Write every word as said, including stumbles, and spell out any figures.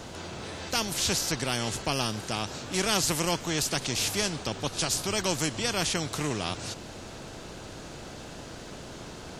Tam wszyscy grają w palanta i raz w roku jest takie święto, podczas którego wybiera się króla.